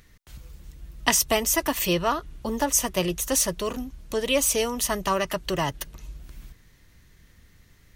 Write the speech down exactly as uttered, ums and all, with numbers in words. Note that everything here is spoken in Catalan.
Es pensa que Febe, un dels satèl·lits de Saturn, podria ser un centaure capturat.